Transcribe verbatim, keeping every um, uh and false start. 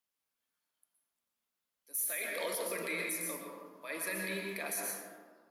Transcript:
The site also contains a Byzantine castle.